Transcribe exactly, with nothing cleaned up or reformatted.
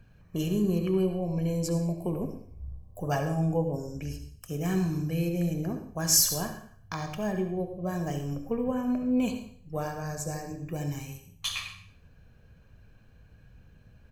ly'erinnya eriweebwa omulenzi omukulu ku balongo bombi, era mu mbeera eno Wasswa atwalibwa okuba nga ye mukulu wa munne gw'aba azaaliddwa naye.